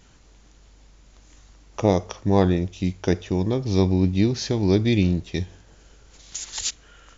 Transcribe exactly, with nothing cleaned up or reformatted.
как маленький котенок заблудился в лабиринте